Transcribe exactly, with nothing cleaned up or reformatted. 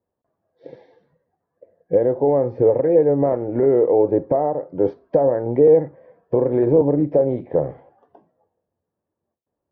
Elle commence réellement le au départ de Stavanger pour les eaux britanniques.